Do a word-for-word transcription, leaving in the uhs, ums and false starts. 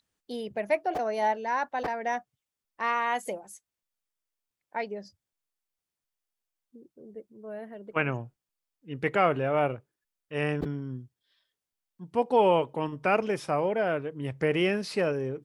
Y perfecto, le voy a dar la palabra a Sebas. Ay, Dios. Voy a dejar de... Bueno, impecable. A ver, eh, un poco contarles ahora mi experiencia de,